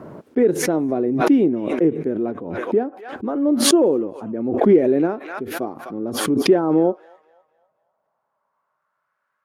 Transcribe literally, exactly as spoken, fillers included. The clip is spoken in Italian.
per San Valentino e per la coppia, ma non solo, abbiamo qui Elena che fa, non la sfruttiamo,